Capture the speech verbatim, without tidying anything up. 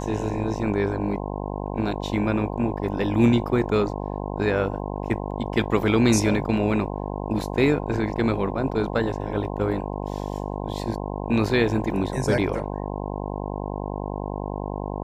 esa sensación debe ser muy una chimba, ¿no? Como que es el único de todos. O sea, que, y que el profe lo mencione como, bueno, usted es el que mejor va, entonces vaya, se hágale todo bien. No se debe sentir muy superior. Exacto.